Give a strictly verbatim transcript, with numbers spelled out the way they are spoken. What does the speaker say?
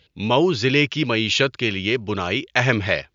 مئو ضلع کی معیشت کے لیے بُنائی اہم ہے۔